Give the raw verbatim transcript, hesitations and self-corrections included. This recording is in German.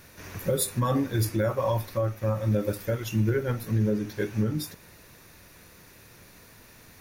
Östmann ist Lehrbeauftragter an der Westfälischen Wilhelms-Universität Münster.